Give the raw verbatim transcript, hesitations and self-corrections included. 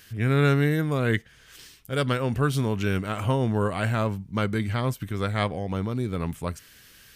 You know what I mean? Like, I'd have my own personal gym at home where I have my big house because I have all my money that I'm flexing.